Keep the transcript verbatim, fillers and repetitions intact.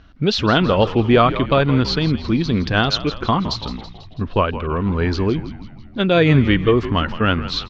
Miss Randolph will be occupied in the same pleasing task with Coniston, replied Durham lazily, and I envy both my friends.